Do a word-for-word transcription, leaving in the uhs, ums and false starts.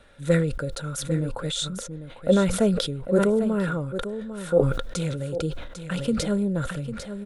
Very good. Ask me no questions. And I thank you with all my heart. For, dear lady, I can tell you nothing.